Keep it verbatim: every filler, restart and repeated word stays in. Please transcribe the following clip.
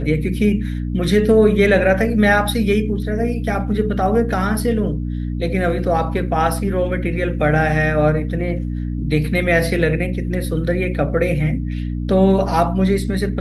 दिया, क्योंकि मुझे तो ये लग रहा था कि मैं आपसे यही पूछ रहा था कि क्या आप मुझे बताओगे कहाँ से लूं, लेकिन अभी तो आपके पास ही रॉ मटेरियल पड़ा है और इतने दिखने में ऐसे लग रहे हैं कितने सुंदर ये कपड़े हैं, तो आप मुझे इसमें से